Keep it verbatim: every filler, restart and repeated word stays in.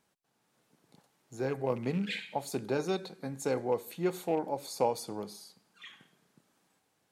They were men of the desert and they were fearful of sorcerers.